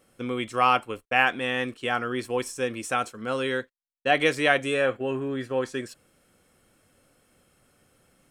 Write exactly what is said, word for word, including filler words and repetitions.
the movie dropped with Batman. Keanu Reeves voices him. He sounds familiar. That gives the idea of who he's voicing.